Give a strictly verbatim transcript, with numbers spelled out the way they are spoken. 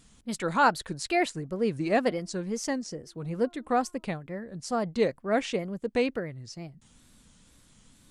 Mister Hobbs could scarcely believe the evidence of his senses when he looked across the counter and saw Dick rush in with a paper in his hand.